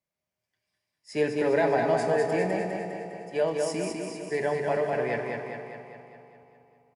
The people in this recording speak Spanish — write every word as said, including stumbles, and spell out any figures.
Si el programa no se detiene, T L C pedirá un paro cardíaco.